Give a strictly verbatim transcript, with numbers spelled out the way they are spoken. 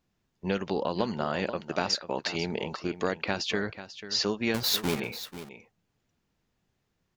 Notable alumni of the basketball team include broadcaster Sylvia Sweeney.